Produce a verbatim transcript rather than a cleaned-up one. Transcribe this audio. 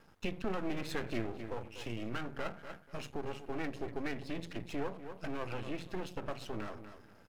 Títol administratiu, o, si manca, els corresponents documents d'inscripció en els registres de personal.